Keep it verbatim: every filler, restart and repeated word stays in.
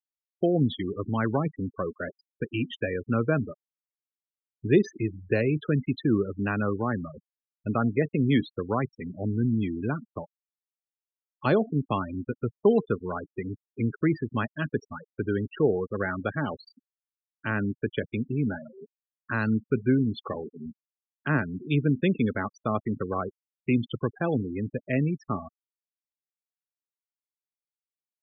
informs you of my writing progress for each day of November. This is day twenty-two of NaNoWriMo, and I'm getting used to writing on the new laptop. I often find that the thought of writing increases my appetite for doing chores around the house, and for checking emails, and for doom scrolling, and even thinking about starting to write seems to propel me into any task.